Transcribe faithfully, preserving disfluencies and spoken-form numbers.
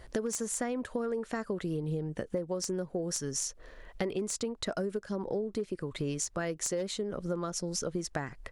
There was the same toiling faculty in him that there was in the horses, an instinct to overcome all difficulties by exertion of the muscles of his back.